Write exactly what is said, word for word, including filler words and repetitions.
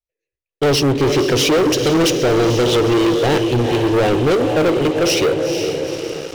Les notificacions també es poden deshabilitar individualment per aplicació.